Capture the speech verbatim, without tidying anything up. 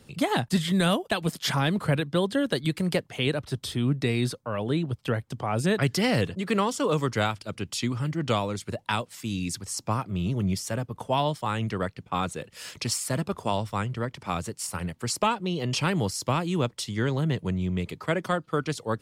Yeah. Did you know that with Chime Credit Builder that you can get paid up to two days early with direct deposit? I did. You can also overdraft up to two hundred dollars without fees with SpotMe when you set up a qualifying direct deposit. Just set up a qualifying direct deposit, sign up for SpotMe, and Chime will spot you up to your limit when you make a credit card purchase or